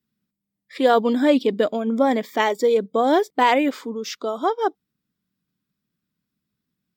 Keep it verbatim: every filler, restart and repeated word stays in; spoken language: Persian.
خیابون‌هایی که به عنوان فضای باز برای فروشگاه‌ها و